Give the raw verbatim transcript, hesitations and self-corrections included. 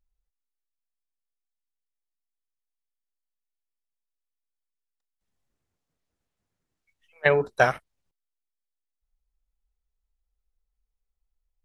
Me gusta.